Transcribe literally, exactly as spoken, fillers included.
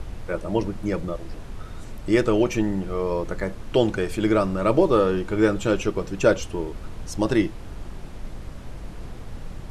а может быть не обнаружил. И это очень э, такая тонкая филигранная работа. И когда я начинаю человеку отвечать, что смотри,